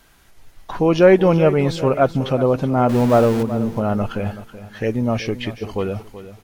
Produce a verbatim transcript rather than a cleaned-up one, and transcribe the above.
کجای دنیا به این سرعت مطالبات مردم رو برآورده میکنن آخه؟ خیلی ناشکرید به خدا.